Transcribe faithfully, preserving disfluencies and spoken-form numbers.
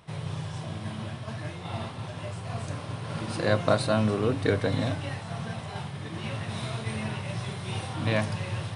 Saya pasang dulu diodenya ya.